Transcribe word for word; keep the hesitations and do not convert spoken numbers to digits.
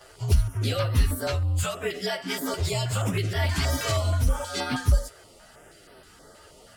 Yo, it's up, drop it like this, oh yeah, drop it like this, oh.